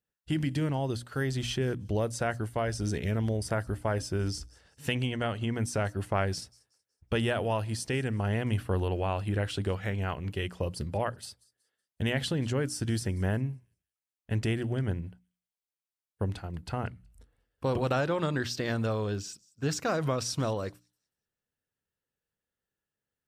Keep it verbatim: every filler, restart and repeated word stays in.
He'd be doing all this crazy shit, blood sacrifices, animal sacrifices, thinking about human sacrifice. But yet, while he stayed in Miami for a little while, he'd actually go hang out in gay clubs and bars. And he actually enjoyed seducing men and dated women from time to time. But, but what I don't understand, though, is this guy must smell like